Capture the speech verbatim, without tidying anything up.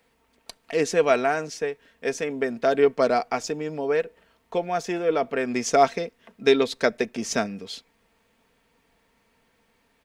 ese balance, ese inventario para asimismo ver cómo ha sido el aprendizaje de los catequizandos.